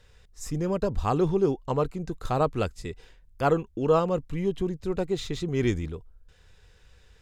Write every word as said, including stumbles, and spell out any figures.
সিনেমাটা ভাল হলেও আমার কিন্তু খারাপ লাগছে কারণ ওরা আমার প্রিয় চরিত্রটাকে শেষে মেরে দিল।